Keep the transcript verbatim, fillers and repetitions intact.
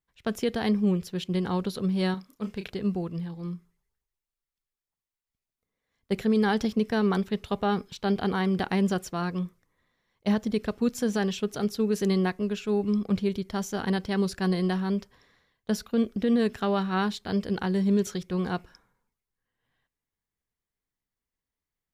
spazierte ein Huhn zwischen den Autos umher und pickte im Boden herum. Der Kriminaltechniker Manfred Tropper stand an einem der Einsatzwagen. Er hatte die Kapuze seines Schutzanzuges in den Nacken geschoben und hielt die Tasse einer Thermoskanne in der Hand. Das dünne graue Haar stand in alle Himmelsrichtungen ab.